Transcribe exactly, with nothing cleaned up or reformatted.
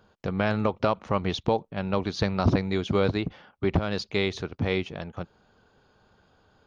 The man looked up from his book and, noticing nothing newsworthy, returned his gaze to the page and continued.